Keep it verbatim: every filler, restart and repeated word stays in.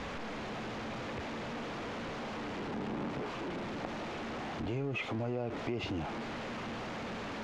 Девочка моя, песня.